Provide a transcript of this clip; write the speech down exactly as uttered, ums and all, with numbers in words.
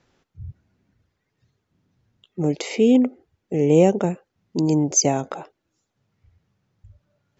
мультфильм лего ниндзяго